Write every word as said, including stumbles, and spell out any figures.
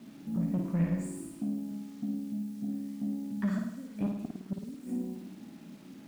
with the grace.